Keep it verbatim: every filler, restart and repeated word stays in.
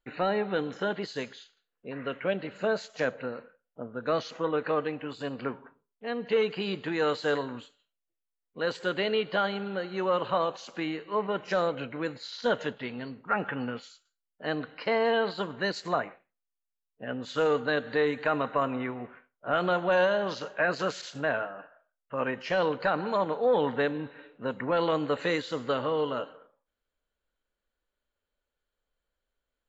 five and thirty-six in the twenty-first chapter of the Gospel according to Saint Luke. And take heed to yourselves, lest at any time your hearts be overcharged with surfeiting and drunkenness and cares of this life, and so that day come upon you unawares as a snare, for it shall come on all them that dwell on the face of the whole earth.